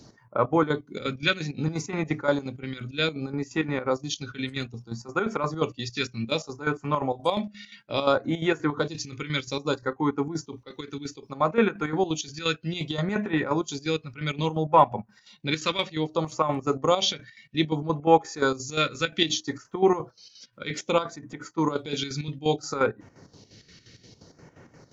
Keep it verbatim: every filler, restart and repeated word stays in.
более, для нанесения декалей, например, для нанесения различных элементов. То есть создаются развертки, естественно, да, создается normal bump. И если вы хотите, например, создать какой-то выступ, какой-то выступ на модели, то его лучше сделать не геометрией, а лучше сделать, например, normal bump. Нарисовав его в том же самом ZBrush, либо в Moodbox, запечь текстуру, экстрактить текстуру, опять же, из Moodbox.